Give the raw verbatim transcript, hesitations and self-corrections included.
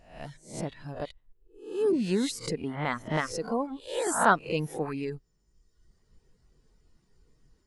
said Herbert. "You used to be mathematical. Here's something for you."